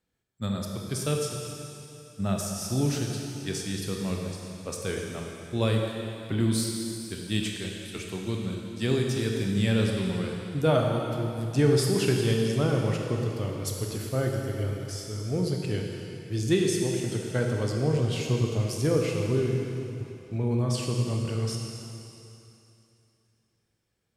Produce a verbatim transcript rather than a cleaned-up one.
на нас подписаться, нас слушать, если есть возможность поставить нам лайк, плюс, сердечко, все что угодно. Делайте это, не раздумывая. Да, вот где вы слушаете, я не знаю, может кто-то там на Spotify, где-то в Яндекс.Музыке. Везде есть, в общем-то, какая-то возможность что-то там сделать, что вы, мы у нас что-то там приросли.